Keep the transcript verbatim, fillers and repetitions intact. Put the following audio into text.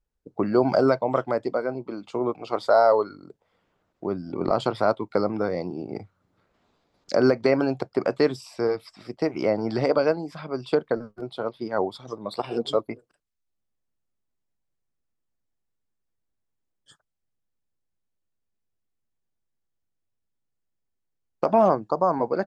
وكلهم قال لك عمرك ما هتبقى غني بالشغل اتناشر ساعة وال... وال... والعشر ساعات والكلام ده يعني. قال لك دايما انت بتبقى ترس في في تر... يعني اللي هيبقى غني صاحب الشركة اللي انت شغال فيها وصاحب المصلحة اللي انت شغال فيها. طبعا طبعا، ما بقولك